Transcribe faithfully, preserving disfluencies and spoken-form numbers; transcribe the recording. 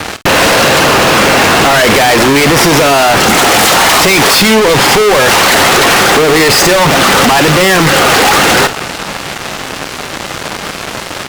Alright guys, we, this is uh, take two of four. We're over here still by the dam.